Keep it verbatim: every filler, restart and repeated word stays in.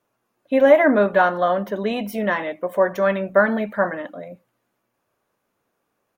He later moved on loan to Leeds United before joining Burnley permanently.